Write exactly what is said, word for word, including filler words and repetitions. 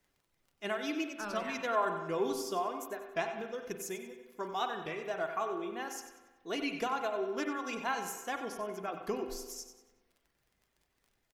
And are you meaning to oh, tell yeah. me there are no songs that Bette Midler could sing from modern day that are Halloween-esque? Lady Gaga literally has several songs about ghosts.